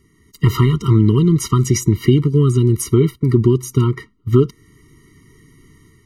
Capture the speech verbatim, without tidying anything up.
Er feiert am neunundzwanzigsten Februar seinen zwölften Geburtstag, wird